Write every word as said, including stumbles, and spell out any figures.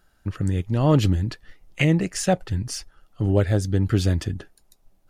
from the acknowledgement and acceptance of what has been presented.